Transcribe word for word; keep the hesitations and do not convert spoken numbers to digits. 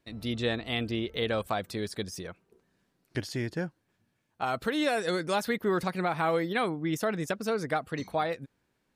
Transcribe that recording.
D J and Andy eight oh five two. It's good to see you. Good to see you too. Uh, pretty. Uh, last week we were talking about how, you know, we started these episodes. It got pretty quiet.